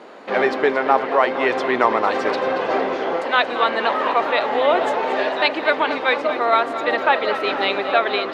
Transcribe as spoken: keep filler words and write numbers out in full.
And it's been another great year to be nominated. Tonight we won the Not-for-Profit Award. Thank you for everyone who voted for us. It's been a fabulous evening. We've thoroughly enjoyed it.